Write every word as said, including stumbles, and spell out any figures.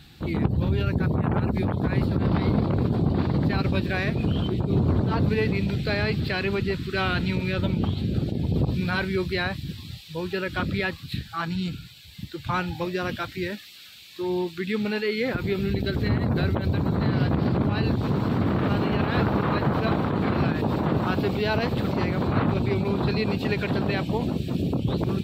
कि बहुत ज़्यादा काफ़ी अंधार भी हो चुका है। इस समय में चार बज रहा है, तो सात बजे दिन डूबता है, चार बजे पूरा आनी हो गया, एकदम अंधार भी हो गया है। बहुत ज़्यादा काफ़ी आज आनी तूफान बहुत ज़्यादा काफ़ी है, तो वीडियो बना रही है। अभी हम लोग निकलते हैं घर में, अंदर चलते हैं। आज मोबाइल चला नहीं जा रहा है, मोबाइल पूरा चल रहा है, हाथ से भी जा रहा है, छूट जाएगा मोबाइल। तो अभी हम लोग चलिए नीचे लेकर चलते हैं आपको।